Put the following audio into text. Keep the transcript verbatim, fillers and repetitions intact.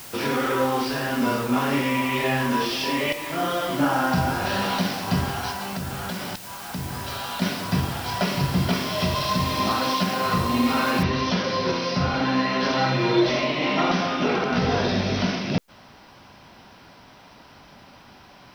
The girls and the money and the shame of life. My shadow mind is just a sign of the game of life.